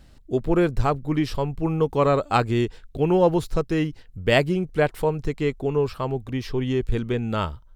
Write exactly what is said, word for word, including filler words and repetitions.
ওপরের ধাপগুলি সম্পূর্ণ করার আগে কোনও অবস্থাতেই ব্যাগিং প্ল্যাটফর্ম থেকে কোনও সামগ্রী সরিয়ে ফেলবেন না।